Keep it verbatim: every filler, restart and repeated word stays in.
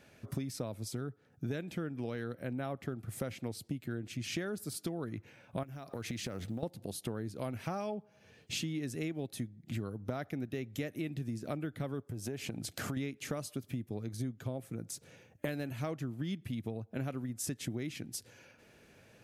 police officer, then turned lawyer, and now turned professional speaker. And she shares the story on how, or she shares multiple stories on how she is able to, back in the day, get into these undercover positions, create trust with people, exude confidence, and then how to read people and how to read situations.